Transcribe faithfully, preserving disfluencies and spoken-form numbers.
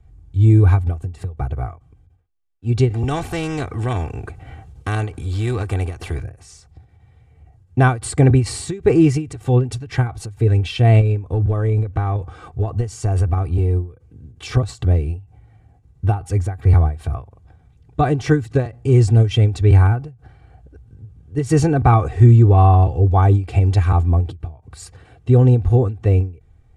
you have nothing to feel bad about. You did nothing wrong, and you are going to get through this. Now, it's going to be super easy to fall into the traps of feeling shame or worrying about what this says about you. Trust me, that's exactly how I felt. But in truth, there is no shame to be had. This isn't about who you are or why you came to have monkeypox. The only important thing